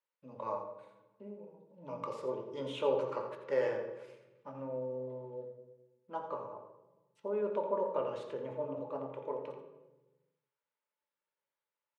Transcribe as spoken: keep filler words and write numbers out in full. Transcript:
のが、うん、なんかすごい印象深くて、あの、なんか、そういうところからして日本の他のところと